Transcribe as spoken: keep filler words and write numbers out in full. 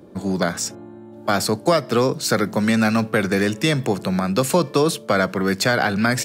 Judas. Paso cuatro. Se recomienda no perder el tiempo tomando fotos para aprovechar al máximo